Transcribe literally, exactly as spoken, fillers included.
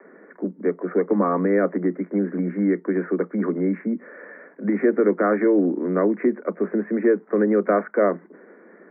jako jsou jako mámy a ty děti k ním zlíží, jako že jsou takový hodnější. Když je to dokážou naučit, a to si myslím, že to není otázka